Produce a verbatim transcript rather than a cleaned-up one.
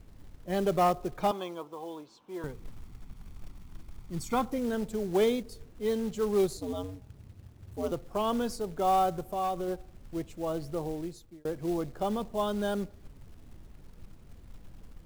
and about the coming of the Holy Spirit, instructing them to wait in Jerusalem for the promise of God the Father, which was the Holy Spirit, who would come upon them